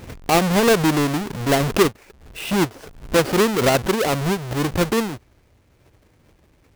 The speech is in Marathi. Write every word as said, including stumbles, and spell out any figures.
आम्हाला दिलेली ब्लँकेट्स शीट्स पसरून रात्री आम्ही गुरफटून